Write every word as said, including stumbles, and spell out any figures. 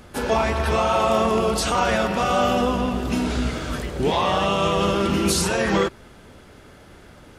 White clouds high above, once they were